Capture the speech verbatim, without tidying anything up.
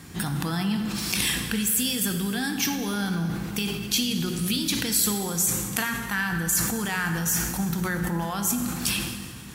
campanha, precisa durante o ano ter tido vinte pessoas tratadas, curadas com tuberculose